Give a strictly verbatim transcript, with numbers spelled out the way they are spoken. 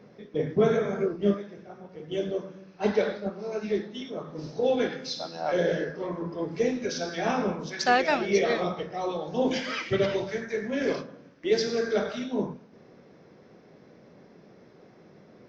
después de las reuniones que estamos teniendo, hay que haber una nueva directiva con jóvenes, eh, con, con gente saneada, no sé si ahí habrá pecado o no, pero con gente nueva. Y eso es el plaquismo.